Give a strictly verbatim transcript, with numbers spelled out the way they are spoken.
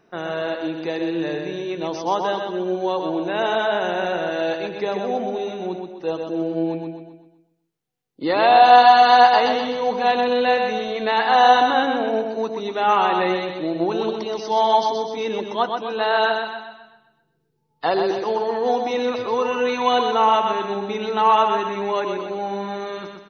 أولئك الذين صدقوا وأولئك هم المتقون. يا أيها الذين آمنوا كتب عليكم القصاص في القتلى، الحر بالحر والعبد بالعبد والأنثى